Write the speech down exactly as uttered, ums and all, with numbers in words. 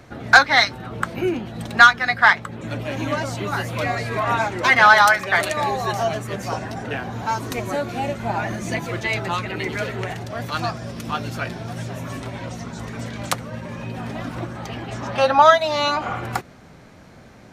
Okay. Not gonna cry. Okay. You are, you are. You are, you are. I know, I always cry. Oh, this one's fun. Yeah. It's okay to cry. The second wave is gonna be really wet. On the, on the side. Good morning.